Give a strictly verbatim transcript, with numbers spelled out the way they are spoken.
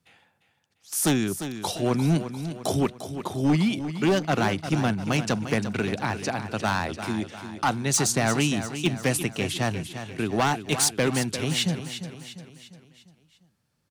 สืบค้นขุดคุยเรื่องอะไรที่มันไม่จำเป็นหรืออาจจะอันตรายคือ unnecessary investigation หรือว่า experimentation